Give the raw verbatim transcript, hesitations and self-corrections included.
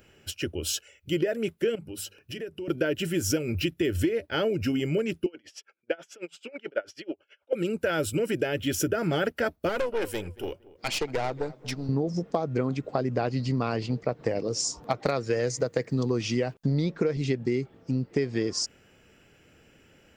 Guilherme Campos, diretor da divisão de T V, áudio e monitores da Samsung Brasil, comenta as novidades da marca para o evento. A chegada de um novo padrão de qualidade de imagem para telas através da tecnologia micro R G B em T Vs.